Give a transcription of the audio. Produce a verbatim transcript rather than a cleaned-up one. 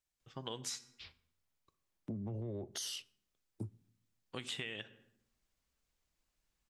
von uns? Brot. Okay.